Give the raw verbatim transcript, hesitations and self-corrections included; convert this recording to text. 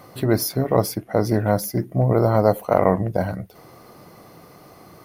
که بسیار آسیب پذیر هستید مورد هدف قرار میدهند.